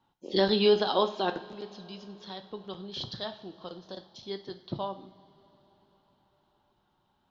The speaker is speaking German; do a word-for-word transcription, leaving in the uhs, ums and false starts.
Seriöse Aussagen können wir zu diesem Zeitpunkt noch nicht treffen, konstatierte Tom.